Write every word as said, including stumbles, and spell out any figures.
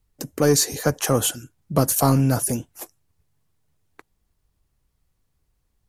the place he had chosen, but found nothing.